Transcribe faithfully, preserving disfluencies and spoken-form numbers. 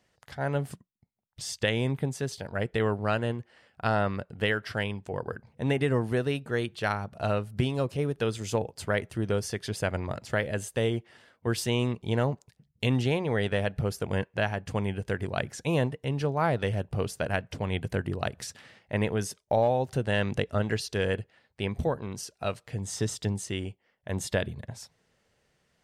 kind of staying consistent, right? They were running um, their train forward. And they did a really great job of being okay with those results, right? Through those six or seven months, right? As they were seeing, you know, in January, they had posts that went that had twenty to thirty likes. And in July, they had posts that had twenty to thirty likes. And it was all to them. They understood the importance of consistency and steadiness.